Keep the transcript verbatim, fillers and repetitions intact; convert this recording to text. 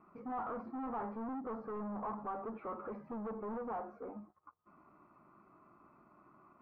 основательным по своему охвату, четкости и детализации.